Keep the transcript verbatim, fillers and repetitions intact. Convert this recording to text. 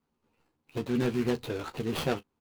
Les deux navigateurs téléchargent